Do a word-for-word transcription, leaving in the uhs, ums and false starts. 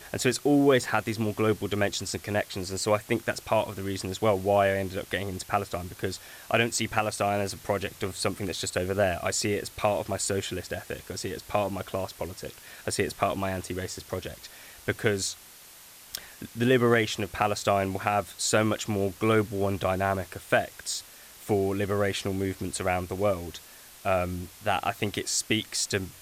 And so it's always had these more global dimensions and connections. And so I think that's part of the reason as well why I ended up getting into Palestine, because I don't see Palestine as a project of something that's just over there. I see it as part of my socialist ethic. I see it as part of my class politic. I see it as part of my anti-racist project, because the liberation of Palestine will have so much more global and dynamic effects for liberational movements around the world, um, that I think it speaks to